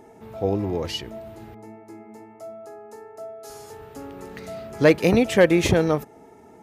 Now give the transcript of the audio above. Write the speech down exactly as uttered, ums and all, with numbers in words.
whole worship. Like any tradition of